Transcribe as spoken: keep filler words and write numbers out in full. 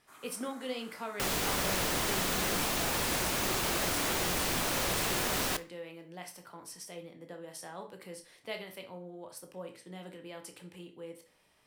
It's not going to encourage doing, and Leicester can't sustain it in the W S L because they're going to think, oh, well, what's the point? Because we're never going to be able to compete with